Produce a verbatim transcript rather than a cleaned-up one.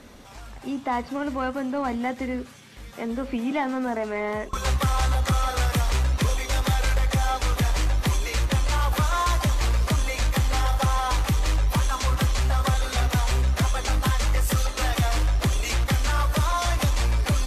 ഈ താജ്മഹൽ പോയപ്പോ എന്തോ വല്ലാത്തൊരു എന്തോ ഫീലാണെന്ന് അറിയാമേ.